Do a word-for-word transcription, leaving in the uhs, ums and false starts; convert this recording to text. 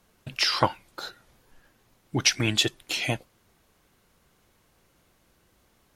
a trunk, which means it can't